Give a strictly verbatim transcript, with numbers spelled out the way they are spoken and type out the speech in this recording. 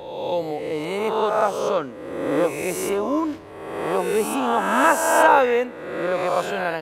como razón, según los vecinos más saben de lo que pasó en la